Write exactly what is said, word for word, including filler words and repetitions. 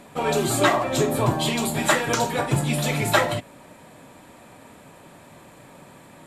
Že co, žiju z demokratický střechy stoky.